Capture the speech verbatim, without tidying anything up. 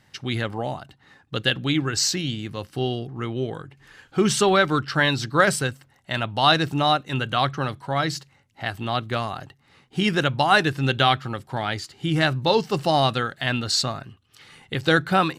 we have wrought, but that we receive a full reward. Whosoever transgresseth and abideth not in the doctrine of Christ hath not God. He that abideth in the doctrine of Christ, he hath both the Father and the Son. If there come